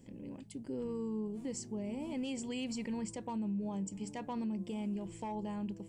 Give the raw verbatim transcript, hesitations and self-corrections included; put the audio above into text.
And we want to go this way. And these leaves, you can only step on them once. If you step on them again, you'll fall down to the